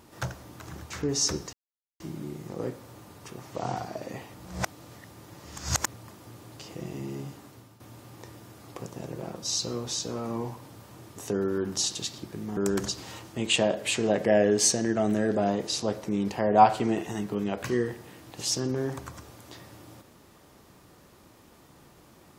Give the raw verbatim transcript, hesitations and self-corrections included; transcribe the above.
electricity, electrify. Okay, put that about so-so. Thirds, just keep in mind thirds. Make sure that guy is centered on there by selecting the entire document and then going up here to center.